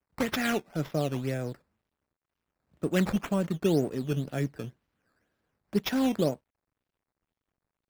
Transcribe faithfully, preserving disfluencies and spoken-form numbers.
"Get out!" her father yelled. But when he tried the door, it wouldn't open. "The child lock!"